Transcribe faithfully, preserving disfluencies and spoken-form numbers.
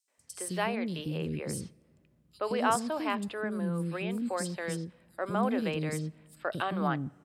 desired behaviors. But we also have to remove reinforcers or motivators for unwanted